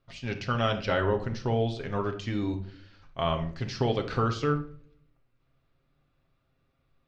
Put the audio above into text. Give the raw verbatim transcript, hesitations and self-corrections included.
option to turn on gyro controls in order to um, control the cursor.